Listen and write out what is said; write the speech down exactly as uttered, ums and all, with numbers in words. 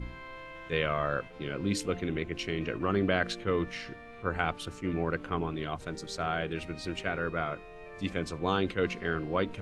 They are, you know, at least looking to make a change at running backs coach, perhaps a few more to come on the offensive side. There's been some chatter about defensive line coach Aaron White